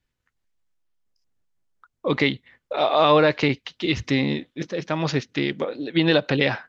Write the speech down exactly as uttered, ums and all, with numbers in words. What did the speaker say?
Ok, a- ahora que, que- que, este, est- estamos, este, va- viene la pelea.